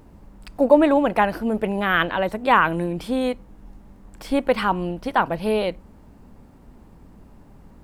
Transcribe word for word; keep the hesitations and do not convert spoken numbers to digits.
กูก็ไม่รู้เหมือนกันคือมันเป็นงานอะไรสักอย่างนึงที่ที่ไปทำที่ต่างประเทศ